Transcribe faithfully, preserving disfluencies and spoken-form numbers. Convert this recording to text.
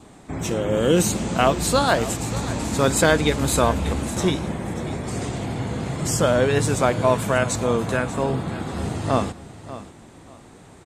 Just outside. So I decided to get myself a cup of tea. So this is like al fresco dental. Oh.